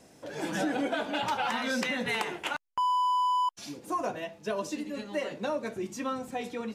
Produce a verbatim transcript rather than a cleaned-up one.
そうだね。じゃあお尻塗ってなおかつ一番最強に